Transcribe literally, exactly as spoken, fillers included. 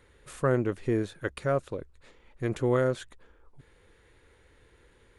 friend of his, a Catholic, and to ask,